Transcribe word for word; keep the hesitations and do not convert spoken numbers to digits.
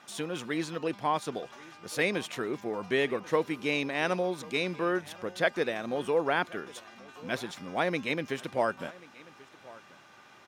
as soon as reasonably possible. The same is true for big or trophy game animals, game birds, protected animals, or raptors. A message from the Wyoming Game and Fish Department.